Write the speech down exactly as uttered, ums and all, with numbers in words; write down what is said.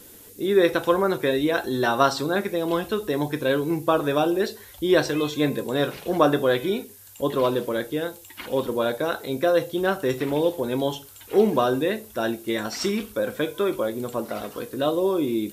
Y de esta forma nos quedaría la base. Una vez que tengamos esto, tenemos que traer un par de baldes y hacer lo siguiente: poner un balde por aquí, otro balde por aquí, otro por acá. En cada esquina, de este modo, ponemos un balde, tal que así, perfecto. Y por aquí nos falta por este lado y